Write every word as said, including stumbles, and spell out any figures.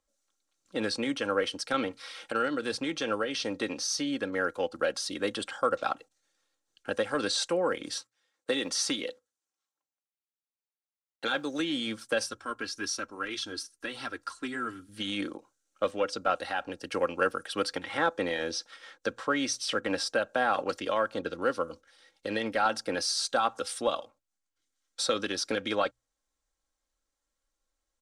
And this new generation's coming. And remember, this new generation didn't see the miracle at the Red Sea. They just heard about it. Right? They heard the stories. They didn't see it. And I believe that's the purpose of this separation, is they have a clear view of what's about to happen at the Jordan River. Because what's going to happen is the priests are going to step out with the ark into the river, and then God's going to stop the flow so that it's going to be like